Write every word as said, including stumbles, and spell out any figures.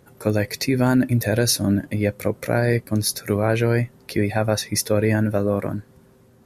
Kolektivan intereson je propraj konstruaĵoj, kiuj havas historian valoron.